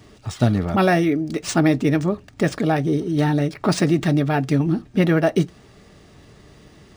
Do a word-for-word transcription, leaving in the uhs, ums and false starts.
धन्यवाद। मलाई समय दिनुभयो त्यसको लागि यहाँलाई कसरी धन्यवाद दिउँ म। मेरो एउटा